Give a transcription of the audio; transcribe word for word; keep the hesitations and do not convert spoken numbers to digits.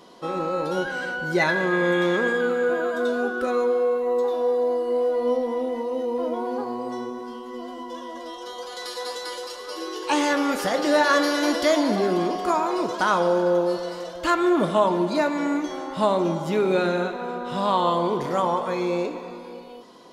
dặn câu em sẽ đưa anh trên những con tàu thăm hòn dâm, hòn dừa, hòn rọi.